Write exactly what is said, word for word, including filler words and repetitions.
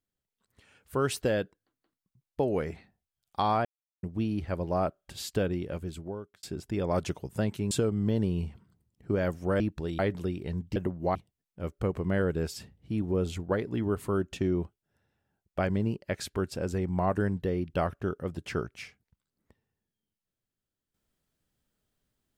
First, that, boy, I and we have a lot to study of his works, his theological thinking. So many who have read deeply, widely, and did wide of Pope Emeritus, he was rightly referred to by many experts as a modern-day doctor of the Church.